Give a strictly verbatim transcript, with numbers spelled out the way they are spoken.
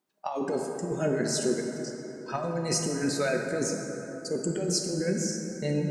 Out of two hundred students, how many students were present? So total students in